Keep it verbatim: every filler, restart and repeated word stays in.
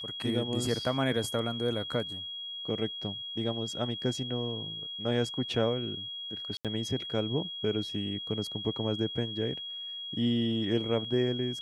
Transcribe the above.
porque de cierta Digamos, manera está hablando de la calle. correcto. Digamos, a mí casi no, no había escuchado el, el que usted me dice, el calvo, pero sí conozco un poco más de Penjair. Y el rap de él es